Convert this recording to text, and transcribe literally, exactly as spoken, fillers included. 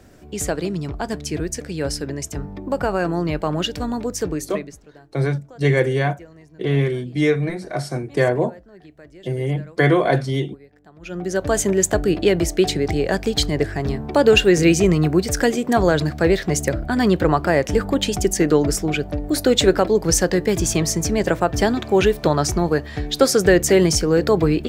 и со временем адаптируется к ее особенностям. Боковая молния поможет вам обуться быстро и без труда. Entonces llegaría el viernes a Santiago, eh, pero allí он безопасен для стопы и обеспечивает ей отличное дыхание. Подошва из резины не будет скользить на влажных поверхностях, она не промокает, легко чистится и долго служит. Устойчивый каблук высотой пять и семь сантиметров обтянут кожей в тон основы, что создает цельный силуэт обуви и